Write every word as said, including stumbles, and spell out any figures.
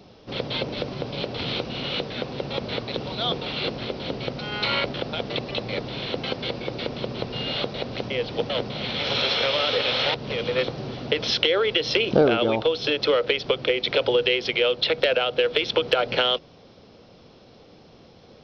It's scary to see. We, uh, we posted it to our Facebook page a couple of days ago. Check that out there, facebook dot com.